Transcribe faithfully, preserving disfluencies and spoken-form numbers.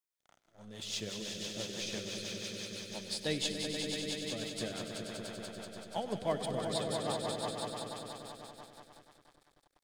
on this show and other shows on the station. But uh, all the Parks and Recreation